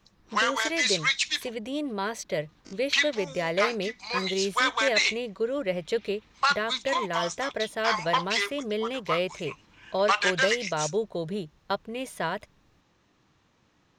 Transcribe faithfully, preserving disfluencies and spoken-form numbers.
दूसरे दिन सिवदीन मास्टर विश्वविद्यालय में अंग्रेजी के अपने गुरु रह चुके डॉक्टर लालता प्रसाद वर्मा से मिलने गए थे और कोदई बाबू को भी अपने साथ